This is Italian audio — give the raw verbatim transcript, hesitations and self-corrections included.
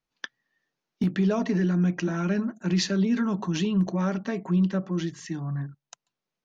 I piloti della McLaren risalirono così in quarta e quinta posizione.